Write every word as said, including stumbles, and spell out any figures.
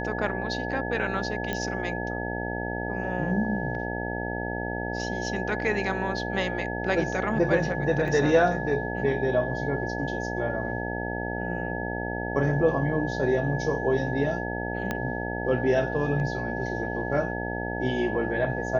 tocar música, pero no sé qué instrumento. Como sí, siento que digamos me, me- la Pues guitarra me parece algo depen- dependería interesante. de, de- de la música que escuches, claramente. Mm, Por ejemplo, a mí me gustaría mucho hoy en día mm, olvidar todos los instrumentos que sé tocar y volver a empezar